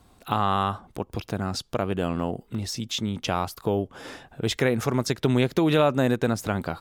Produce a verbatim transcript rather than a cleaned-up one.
a podpořte nás pravidelnou měsíční částkou. Veškeré informace k tomu, jak to udělat, najdete na stránkách